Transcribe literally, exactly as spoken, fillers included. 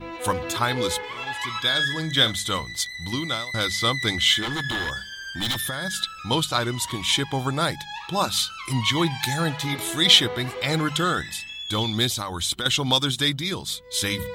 From timeless pearls to dazzling gemstones, Blue Nile has something she'll adore. Need it fast? Most items can ship overnight. Plus, enjoy guaranteed free shipping and returns. Don't miss our special Mother's Day deals. Save